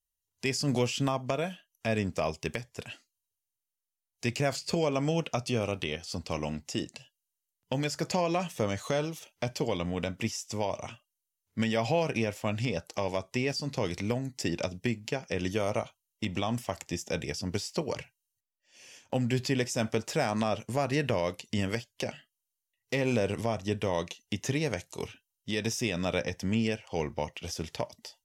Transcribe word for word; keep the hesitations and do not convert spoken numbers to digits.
Det som går snabbare är inte alltid bättre. Det krävs tålamod att göra det som tar lång tid. Om jag ska tala för mig själv är tålamod en bristvara. Men jag har erfarenhet av att det som tagit lång tid att bygga eller göra ibland faktiskt är det som består. Om du till exempel tränar varje dag i en vecka eller varje dag i tre veckor ger det senare ett mer hållbart resultat.